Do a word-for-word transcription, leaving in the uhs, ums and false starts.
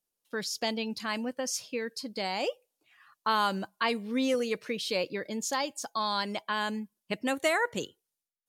for spending time with us here today. Um, I really appreciate your insights on um, hypnotherapy.